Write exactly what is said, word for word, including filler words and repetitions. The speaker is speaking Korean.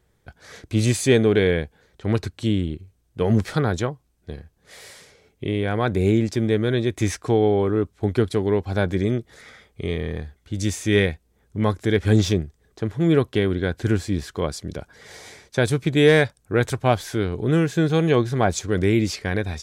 비지스의 노래 정말 듣기 너무 편하죠. 네. 이 아마 내일쯤 되면 이제 디스코를 본격적으로 받아들인 예, 비지스의 음악들의 변신 참 흥미롭게 우리가 들을 수 있을 것 같습니다. 자, 조피디의 레트로팝스 오늘 순서는 여기서 마치고요. 내일 이 시간에 다시